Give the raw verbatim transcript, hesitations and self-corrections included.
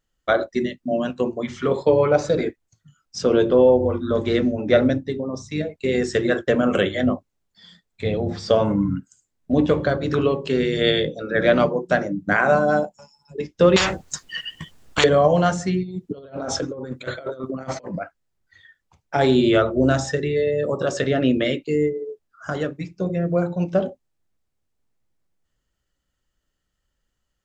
igual tiene momentos muy flojos la serie, sobre todo por lo que es mundialmente conocida, que sería el tema del relleno, que uf, son muchos capítulos que en realidad no aportan en nada a la historia, pero aún así logran hacerlo de encajar de alguna forma. ¿Hay alguna serie, otra serie anime que hayas visto que me puedas contar?